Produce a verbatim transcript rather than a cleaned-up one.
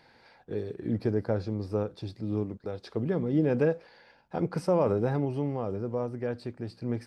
E, ülkede karşımıza çeşitli zorluklar çıkabiliyor ama yine de hem kısa vadede hem uzun vadede bazı gerçekleştirmek